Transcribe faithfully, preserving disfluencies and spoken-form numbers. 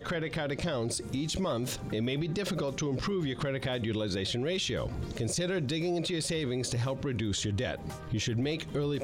credit card accounts each month, it may be difficult to improve your credit card utilization ratio. Consider digging into your savings to help reduce your debt. You should make early